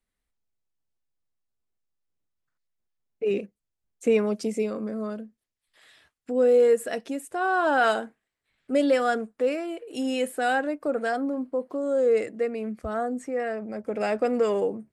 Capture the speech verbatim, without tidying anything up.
Sí, sí, muchísimo mejor. Pues aquí estaba, me levanté y estaba recordando un poco de, de mi infancia. Me acordaba cuando